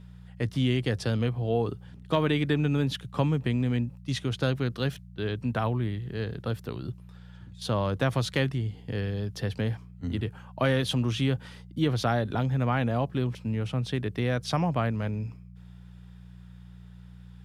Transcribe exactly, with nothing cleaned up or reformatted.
at de ikke er taget med på råd. Det kan godt være, det ikke er dem, der nødvendigvis skal komme med pengene, men de skal jo stadigvæk drift, øh, den daglige øh, drift derude. Så derfor skal de øh, tages med mm. i det. Og ja, som du siger, i og for sig, langt hen ad vejen er oplevelsen jo sådan set, at det er et samarbejde, man